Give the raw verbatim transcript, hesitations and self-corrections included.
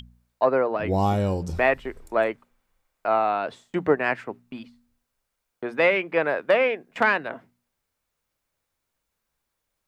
other like wild magic, like uh supernatural beasts, because they ain't gonna, they ain't trying to